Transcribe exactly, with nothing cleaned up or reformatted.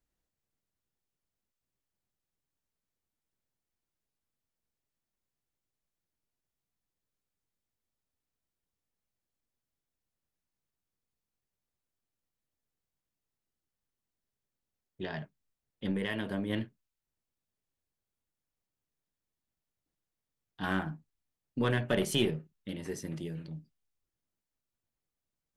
Claro. En verano también. Ah, bueno, es parecido en ese sentido, entonces.